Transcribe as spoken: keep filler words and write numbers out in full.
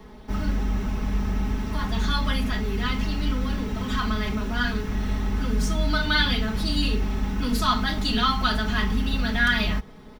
กว่าจะเข้าบริษัทนี้ได้พี่ไม่รู้ว่าหนูต้องทำอะไรมาบ้างหนูสู้มากๆเลยนะพี่หนูสอบตั้งกี่รอบกว่าจะผ่านที่นี่มาได้อะ